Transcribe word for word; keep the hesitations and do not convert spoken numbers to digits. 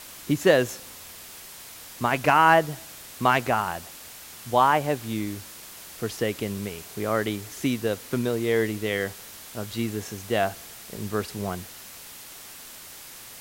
He says, "My God, my God, why have you forsaken me?" We already see the familiarity there of Jesus' death in verse one.